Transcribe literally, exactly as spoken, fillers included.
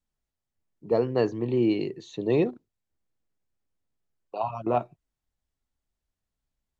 جالنا زميلي الصينية. لا لا.